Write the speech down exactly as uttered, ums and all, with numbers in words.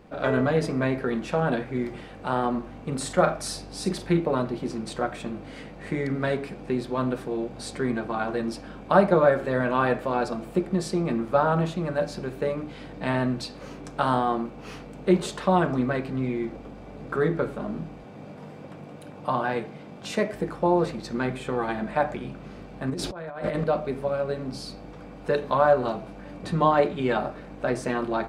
An amazing maker in China who um, instructs six people under his instruction who make these wonderful Struna violins. I go over there and I advise on thicknessing and varnishing and that sort of thing, and um, each time we make a new group of them, I check the quality to make sure I am happy, and this way I end up with violins that I love. To my ear, they sound like